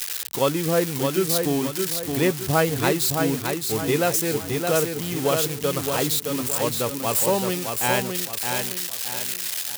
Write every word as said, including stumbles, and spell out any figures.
Colleyville middle school, গ্রেপভাইন high school O ডেলাসের Booker T Washington high school for the performing and